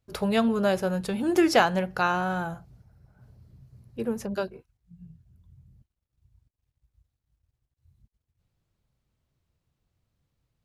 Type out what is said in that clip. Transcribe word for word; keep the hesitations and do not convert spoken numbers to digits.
동양 문화에서는 좀 힘들지 않을까 이런 생각이.